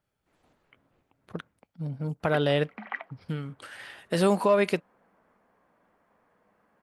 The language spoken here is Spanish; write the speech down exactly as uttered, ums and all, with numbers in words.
Por- ujú, para leer. Ujú. Eso es un hobby que